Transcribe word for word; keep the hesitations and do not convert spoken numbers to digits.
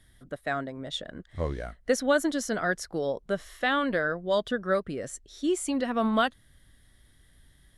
of the founding mission. Oh, yeah. This wasn't just an art school. The founder, Walter Gropius, he seemed to have a much